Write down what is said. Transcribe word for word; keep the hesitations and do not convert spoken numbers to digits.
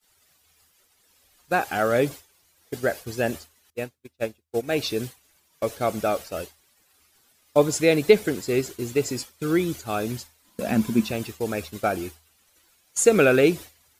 That arrow could represent the enthalpy change of formation of carbon dioxide. Obviously, the only difference is, is this is three times the enthalpy change of formation value. Similarly,